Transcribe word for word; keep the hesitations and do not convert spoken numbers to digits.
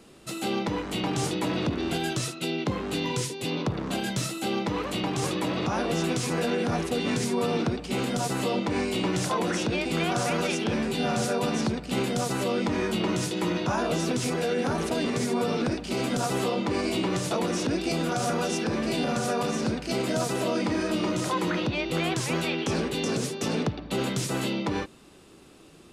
Very hard for you, you were looking hard for me. I was looking hard, I was looking hard, I was looking hard for you. I was looking very hard for you, you were looking hard for me. I was looking hard, I was looking hard, I was looking hard for you. Propriété musée.